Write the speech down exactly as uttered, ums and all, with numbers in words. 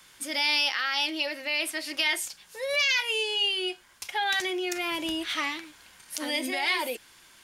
Today I am here with a very special guest, Maddie! Come on in here, Maddie. Hi. So I'm this Maddie. Is